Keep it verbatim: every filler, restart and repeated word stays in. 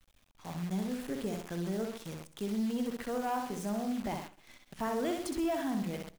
I'll never forget the little kid giving me the coat off his own back. If I live to be a hundred,